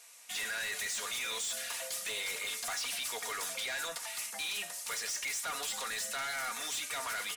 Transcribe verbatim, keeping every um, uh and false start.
llena de, de sonidos del Pacífico colombiano, y pues es que estamos con esta música maravillosa